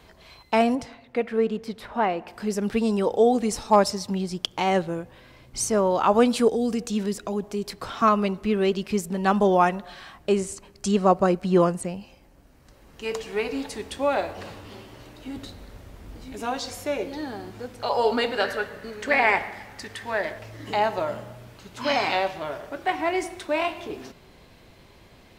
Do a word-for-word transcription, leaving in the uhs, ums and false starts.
And get ready to twerk, because I'm bringing you all this hottest music ever. So I want you, all the divas out there, to come and be ready, because the number one is Diva by Beyonce. Get ready to twerk. You is that what she said? Yeah. That's, oh, oh, maybe that's what twerk. To twerk. Ever. To twerk. Ever. What the hell is twerking?